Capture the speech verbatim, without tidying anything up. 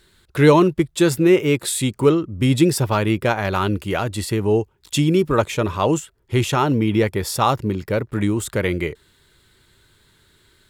کریون pictures نے ایک sequel, Beijing safari کا اعلان کیا جسے وہ چینی پروڈکشن ہاؤس ہیشان میڈیا کے ساتھ مل کر پروڈیوس کریں گے۔